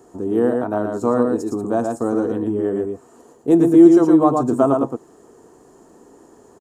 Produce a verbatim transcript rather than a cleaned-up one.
the year, and our desire is to invest further in the area. In the future, we want to develop a